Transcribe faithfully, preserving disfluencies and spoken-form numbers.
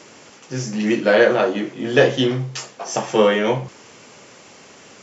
just leave it like that lah you you let him suffer you know